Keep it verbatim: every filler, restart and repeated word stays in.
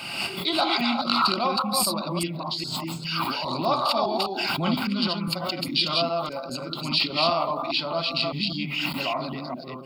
الى حين اختراق مستوى امير المعصيين واغلاق فوق. وهنيك نرجع نفكر باشارات اذا بدكم شرار او باشارات ايجابيه للعالم.